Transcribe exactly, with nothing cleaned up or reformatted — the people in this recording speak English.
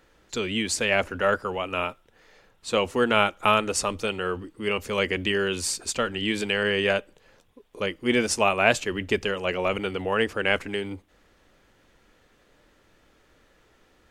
still use, say after dark or whatnot. So if we're not on to something, or we don't feel like a deer is starting to use an area yet, like we did this a lot last year. We'd get there at like eleven in the morning for an afternoon